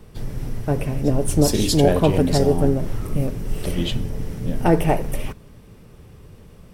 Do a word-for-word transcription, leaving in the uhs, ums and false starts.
Okay, no, it's much City more complicated than that. Yeah. Division. Yeah. Okay.